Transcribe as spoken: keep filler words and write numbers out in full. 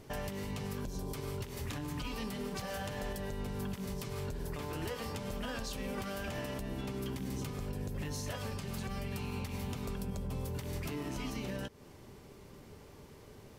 Even in times of political nursery rhymes, this effort to dream is easier.